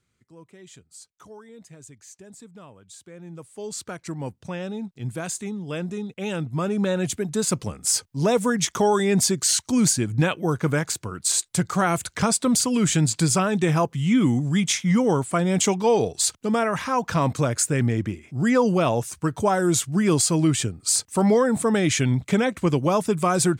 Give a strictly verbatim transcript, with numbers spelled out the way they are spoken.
Locations. Corient has extensive knowledge spanning the full spectrum of planning, investing, lending, and money management disciplines. Leverage Corient's exclusive network of experts to craft custom solutions designed to help you reach your financial goals, no matter how complex they may be. Real wealth requires real solutions. For more information, connect with a wealth advisor